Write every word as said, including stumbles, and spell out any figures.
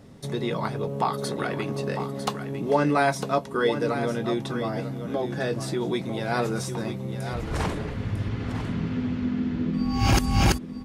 Video, I have a box arriving today. One last upgrade that I'm going to do to my moped, see what we can get out of this thing.